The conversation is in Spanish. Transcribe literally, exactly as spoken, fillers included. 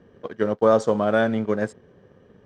yo no puedo asomar a ninguna esquina.